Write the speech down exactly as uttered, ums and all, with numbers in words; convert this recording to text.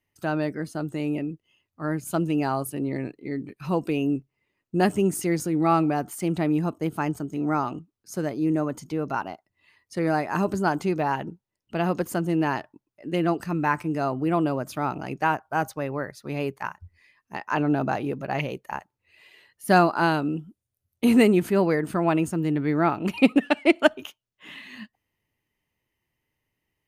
stomach or something and or something else, and you're you're hoping nothing's seriously wrong, but at the same time you hope they find something wrong so that you know what to do about it. So you're like, I hope it's not too bad, but I hope it's something that they don't come back and go, we don't know what's wrong. Like that, that's way worse. We hate that. I, I don't know about you, but I hate that. So, um, and then you feel weird for wanting something to be wrong. Like,